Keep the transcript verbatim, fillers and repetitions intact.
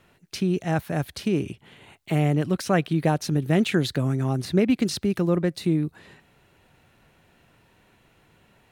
T F F T. And it looks like you got some adventures going on. So maybe you can speak a little bit to